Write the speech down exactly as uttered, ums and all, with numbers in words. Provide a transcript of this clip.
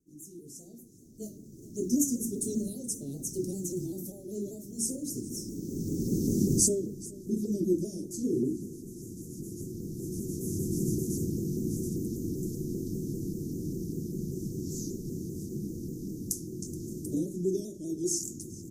You see yourself that the distance between the light spots depends on how far away you are from the sources. So we can look at that too. And I can do that by just